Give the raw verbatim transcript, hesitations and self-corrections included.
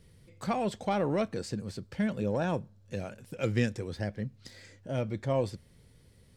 It caused quite a ruckus, and it was apparently a loud uh, event that was happening uh, because